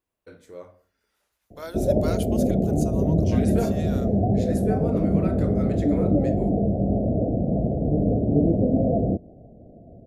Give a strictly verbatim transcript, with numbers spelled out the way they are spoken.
tu vois. Bah, je sais pas, je pense qu'elles prennent ça vraiment comme Je un l'espère. métier. euh, Je l'espère, ouais, non, mais voilà, comme un métier comme un autre, mais